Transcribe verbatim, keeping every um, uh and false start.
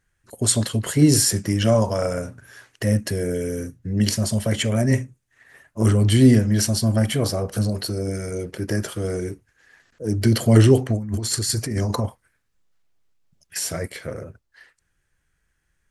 Grosse entreprise, c'était genre euh, peut-être euh, mille cinq cents factures l'année. Aujourd'hui, euh, mille cinq cents factures, ça représente euh, peut-être euh, deux, trois jours pour une grosse société et encore. C'est vrai que euh,